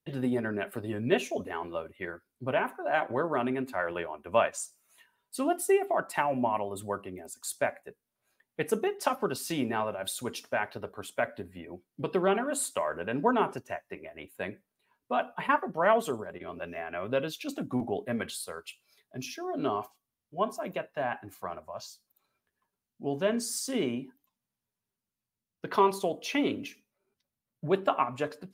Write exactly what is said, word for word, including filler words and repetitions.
to the internet for the initial download here, but after that, we're running entirely on device. So let's see if our Tau model is working as expected. It's a bit tougher to see now that I've switched back to the perspective view, but the runner has started and we're not detecting anything. But I have a browser ready on the Nano that is just a Google image search. And sure enough, once I get that in front of us, we'll then see the console change with the objects